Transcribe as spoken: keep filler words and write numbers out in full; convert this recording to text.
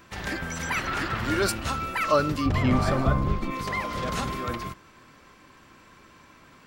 You just un-D P someone.